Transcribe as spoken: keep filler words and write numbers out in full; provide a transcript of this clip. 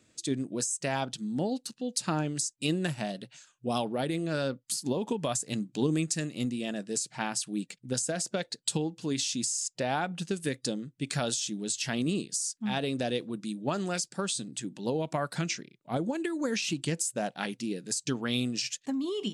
student was stabbed multiple times in the head while riding a local bus in Bloomington, Indiana this past week. The suspect told police she stabbed the victim because she was Chinese, mm. adding that it would be one less person to blow up our country. I wonder where she gets that idea, this deranged... The media.